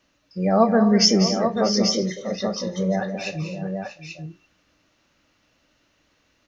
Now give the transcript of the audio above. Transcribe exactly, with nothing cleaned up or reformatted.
The album received a positive critical reaction.